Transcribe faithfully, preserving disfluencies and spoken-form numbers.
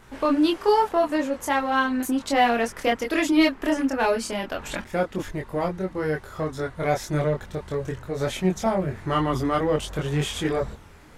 pomników, bo wyrzucałam znicze oraz kwiaty, które już nie prezentowały się dobrze. Kwiatów nie kładę, bo jak chodzę raz na rok, to to tylko zaśmiecały. Mama zmarła czterdzieści lat